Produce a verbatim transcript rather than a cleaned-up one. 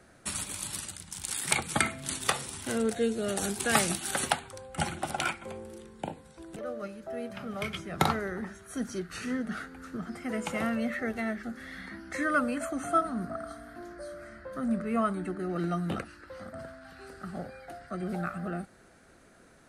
还有这个带，觉得我一堆她老姐妹儿自己织的。老太太闲着没事干，说织了没处放嘛，说你不要你就给我扔了，然后我就会拿回来。